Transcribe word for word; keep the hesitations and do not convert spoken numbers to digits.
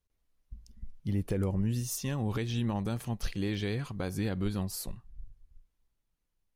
Il est alors musicien au régiment d'infanterie légère basé à Besançon.